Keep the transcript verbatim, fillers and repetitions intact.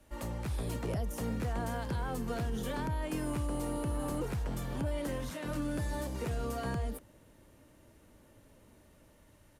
Я тебя обожаю. Мы лежим на кровати.